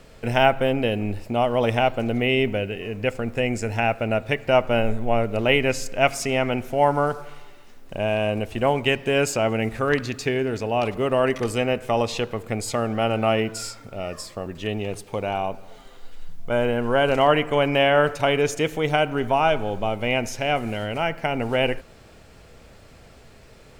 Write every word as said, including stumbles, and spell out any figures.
It happened, and not really happened to me, but it, different things that happened. I picked up a, one of the latest F C M Informer, and if you don't get this, I would encourage you to. There's a lot of good articles in it. Fellowship of Concerned Mennonites. Uh, it's from Virginia. It's put out. But I read an article in there, Titus, If We Had Revival by Vance Havner, and I kind of read it.